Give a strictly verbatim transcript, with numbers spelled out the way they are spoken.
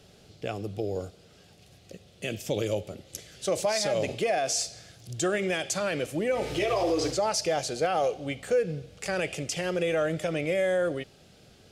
down the bore and fully open. So if I so, had to guess, during that time, if we don't get all those exhaust gases out, we could kind of contaminate our incoming air. We